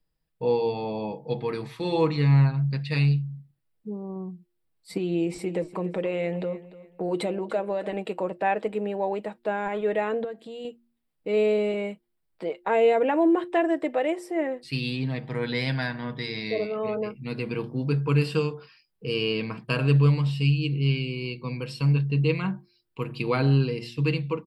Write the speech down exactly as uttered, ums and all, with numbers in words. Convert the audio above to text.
o, o por euforia, ¿cachai? Mm, sí, sí, te comprendo. Pucha, Lucas, voy a tener que cortarte que mi guagüita está llorando aquí. Eh, te- eh, hablamos más tarde, ¿te parece? Sí, no hay problema, no te, Perdona. no te preocupes por eso. Eh, más tarde podemos seguir eh, conversando este tema, porque igual es súper importante.